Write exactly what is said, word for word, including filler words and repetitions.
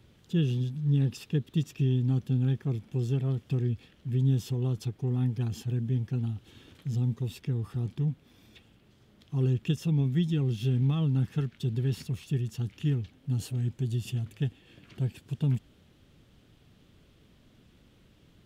Tiež nejak skepticky na ten rekord pozeral, ktorý vyniesol Laco Kulánka z Hrebienka na Zamkovského chatu. Ale keď som ho videl, že mal na chrbte dvestoštyridsať kíl na svojej päťdesiatke, tak potom